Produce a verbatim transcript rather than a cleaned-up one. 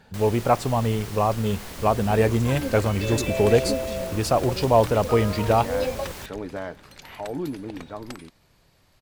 Bol vypracovaný vládny, vládne nariadenie, tzv. Židovský kódex, kde sa určoval teda pojem Žida.